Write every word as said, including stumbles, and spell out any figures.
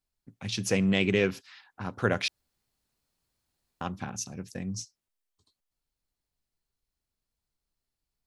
I should say, negative uh, production on fat side of things.